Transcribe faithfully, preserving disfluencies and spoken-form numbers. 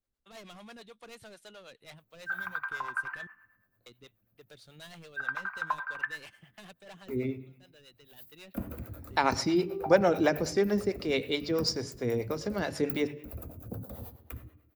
Vaya, más o menos yo por eso, eso lo, es por eso mismo que se cambia de, de- de personaje o de mente, me acordé. Pero ajá, sigue Sí. contando desde la anterior. Sí. Así, bueno, la cuestión es de que ellos, este, ¿cómo se llama? Se empie